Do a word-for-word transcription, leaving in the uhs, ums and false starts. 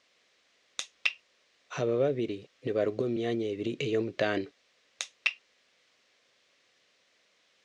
Aba babiri nibaruga omu myanya ebiri ey'omutaano.